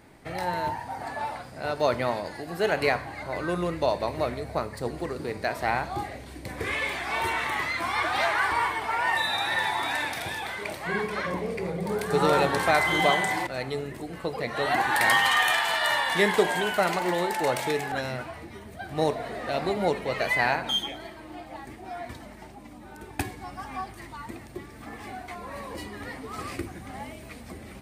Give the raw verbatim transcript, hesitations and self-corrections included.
À, bỏ nhỏ cũng rất là đẹp. Họ luôn luôn bỏ bóng vào những khoảng trống của đội tuyển Tạ Xá. Vừa rồi là một pha cứu bóng à, nhưng cũng không thành công của thủ Cán. Liên tục những pha mắc lỗi của chuyền à, một à, bước một của Tạ Xá.